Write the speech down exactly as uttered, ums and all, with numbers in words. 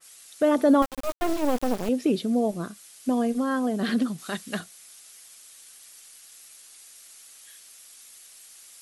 เวลาจะนอนก็ไม่นอนตลอดยี่สิบสี่ชั่วโมงอะน้อยมากเลยนะต่อวันอะ